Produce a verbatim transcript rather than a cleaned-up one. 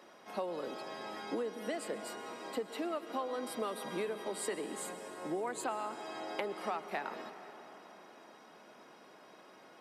Poland, with visits to two of Poland's most beautiful cities, Warsaw and Krakow.